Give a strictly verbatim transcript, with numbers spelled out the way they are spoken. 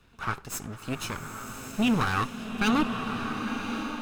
practice in the future. Meanwhile, Philip